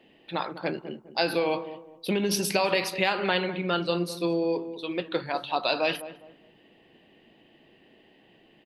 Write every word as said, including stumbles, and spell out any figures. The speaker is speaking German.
knacken könnten. Also zumindest ist laut Expertenmeinung, die man sonst so, so mitgehört hat. Also ich